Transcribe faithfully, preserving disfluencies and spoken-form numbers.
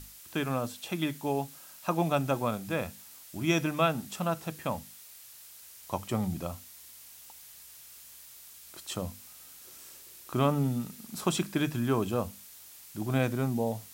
일찍부터 일어나서 책 읽고 학원 간다고 하는데 우리 애들만 천하태평. 걱정입니다. 그쵸. 그런 소식들이 들려오죠. 누구네 애들은 뭐